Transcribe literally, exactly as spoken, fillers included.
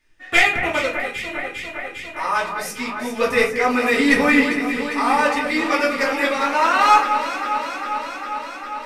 आज उसकी कुव्वतें कम नहीं हुई, आज भी मदद करने वाला